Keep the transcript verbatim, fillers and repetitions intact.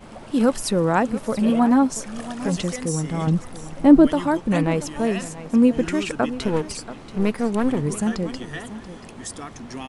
He hopes to arrive before anyone else, Francesca went on, and put the harp in a nice place, and leave Patricia up to it, to make her wonder who sent it.